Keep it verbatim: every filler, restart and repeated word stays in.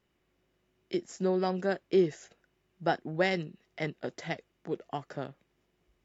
It's no longer if, but when an attack would occur.